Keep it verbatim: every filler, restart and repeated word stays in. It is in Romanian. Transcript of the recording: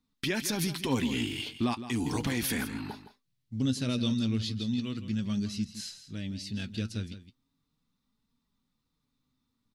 Piața Victoriei la Europa F M. Bună seara, doamnelor și domnilor, bine v-am găsit la emisiunea Piața Victoriei.